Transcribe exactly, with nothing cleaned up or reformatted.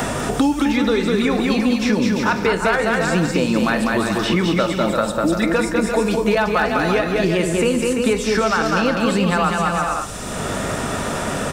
Outubro de dois mil e vinte e um. Apesar do desempenho mais positivo das contas públicas, o comitê avalia e recentes questionamentos em relação